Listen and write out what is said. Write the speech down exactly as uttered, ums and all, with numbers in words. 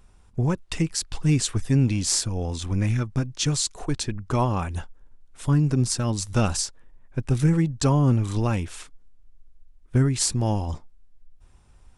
What takes place within these souls when they have but just quitted God, find themselves thus, at the very dawn of life, very small,